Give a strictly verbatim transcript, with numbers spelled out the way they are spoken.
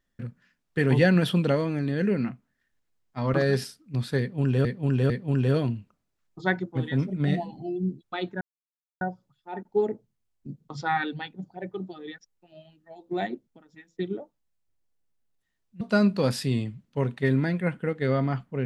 pero O- ya no es un dragón en el nivel uno. o Ahora sea, es, no sé, un león, un león, un león. o sea que Me, podría com- ser como me- un Minecraft hardcore, o sea, el Minecraft hardcore podría ser como un roguelike, por así decirlo. no tanto así, porque el Minecraft creo que va más por